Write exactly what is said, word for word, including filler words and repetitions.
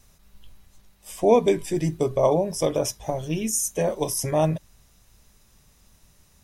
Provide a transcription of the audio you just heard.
Vorbild für die Bebauung soll das Paris der Osmanen